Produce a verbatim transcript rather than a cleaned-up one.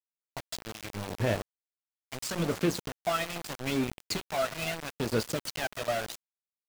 in the head. And some of the physical findings are made to our hand, which is a subscapularis